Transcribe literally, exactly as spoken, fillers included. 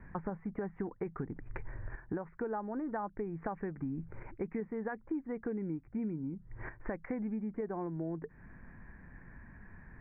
à sa situation économique. Lorsque la monnaie d'un pays s'affaiblit et que ses actifs économiques diminuent, sa crédibilité dans le monde